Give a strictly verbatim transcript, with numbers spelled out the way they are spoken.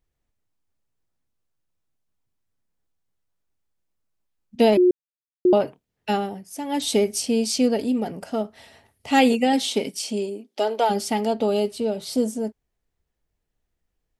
对，我呃上个学期修了一门课，他一个学期短短三个多月就有四次。